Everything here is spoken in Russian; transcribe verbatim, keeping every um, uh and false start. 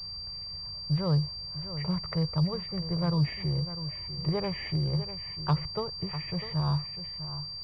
Джой, сладкое таможня в Белоруссии, для России, авто из США.